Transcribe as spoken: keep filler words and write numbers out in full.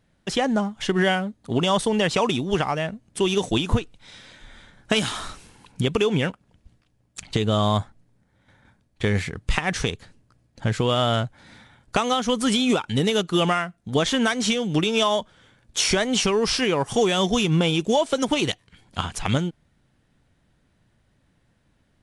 线呢，是不是？五零幺送点小礼物啥的，做一个回馈。哎呀，也不留名。这个这是 Patrick， 他说刚刚说自己远的那个哥们儿，我是南秦五零幺全球室友后援会美国分会的啊，咱们